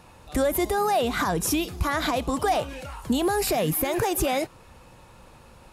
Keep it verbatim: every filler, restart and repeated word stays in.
多姿多味，好吃它还不贵，柠檬水三块钱。